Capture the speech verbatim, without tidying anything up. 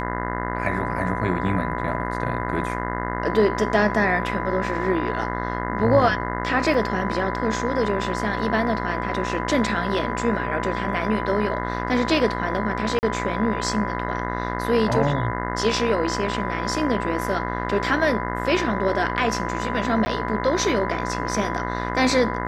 还是还是会有英文这样子的歌曲？呃，对，当当然全部都是日语了。不过他这个团比较特殊的就是，像一般的团，他就是正常演剧嘛，然后就是他男女都有。但是这个团的话，它是一个全女性的团，所以就是即使有一些是男性的角色，就是他们非常多的爱情剧，基本上每一部都是有感情线的，但是